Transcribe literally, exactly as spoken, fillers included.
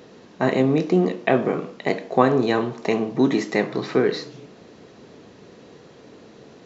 I Am meeting Abram At Kwan Yam Theng Buddhist Temple First